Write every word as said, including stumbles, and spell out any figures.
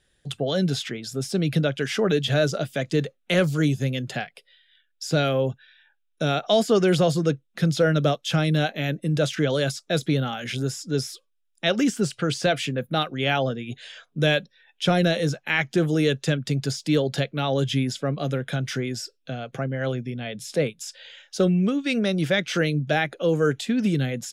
multiple industries. The semiconductor shortage has affected everything in tech. So uh, also, there's also the concern about China and industrial es- espionage. This, this, at least this perception, if not reality, that China is actively attempting to steal technologies from other countries, uh, primarily the United States. So moving manufacturing back over to the United States